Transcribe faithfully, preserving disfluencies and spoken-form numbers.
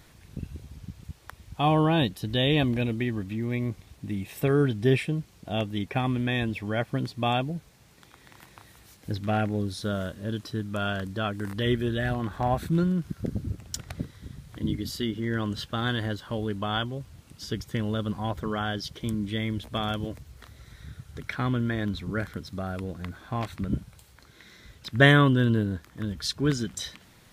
Alright, today I'm going to be reviewing the third edition of the Common Man's Reference Bible. This Bible is uh, edited by Doctor David Allen Hoffman, and you can see here on the spine it has Holy Bible, sixteen eleven Authorized King James Bible, the Common Man's Reference Bible, and Hoffman. It's bound in, a, in an exquisite